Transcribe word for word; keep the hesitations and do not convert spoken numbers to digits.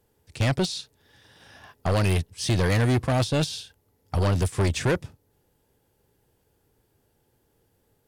the campus. I wanted to see their interview process. I wanted the free trip.